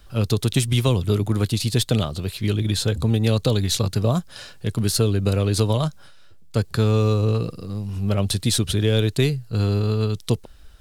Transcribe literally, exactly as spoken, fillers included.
To totiž bývalo do roku dva tisíce čtrnáct, ve chvíli, kdy se jako měnila ta legislativa, jako by se liberalizovala, tak v rámci té subsidiarity to